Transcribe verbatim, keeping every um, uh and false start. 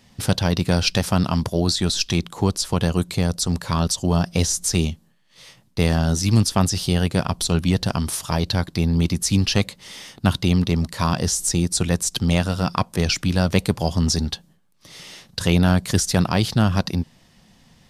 Verteidiger Stefan Ambrosius steht kurz vor der Rückkehr zum Karlsruher S C. Der siebenundzwanzigjährige absolvierte am Freitag den Medizincheck, nachdem dem K S C zuletzt mehrere Abwehrspieler weggebrochen sind. Trainer Christian Eichner hat in